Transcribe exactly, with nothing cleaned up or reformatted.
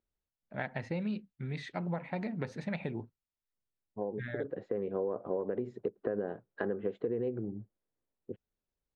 اسامي مش اكبر حاجه، بس اسامي حلوه. هو مش آه، فكرة أسامي، هو هو باريس ابتدى أنا مش هشتري نجم